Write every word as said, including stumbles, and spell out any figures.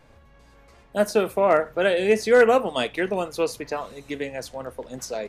Not so far, but it's your level, Mike. You're the one supposed to be telling, giving us wonderful insight.